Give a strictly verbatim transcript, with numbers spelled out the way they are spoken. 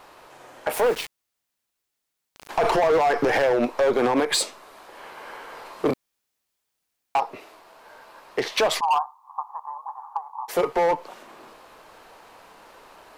a fridge. I quite like the Helm ergonomics. It's just like footboard.